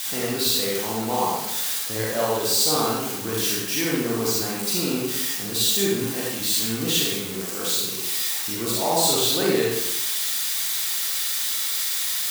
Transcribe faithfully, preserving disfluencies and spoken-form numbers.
and the stay-at-home mom. Their eldest son, Richard Junior, was nineteen and a student at Eastern Michigan University. He was also slated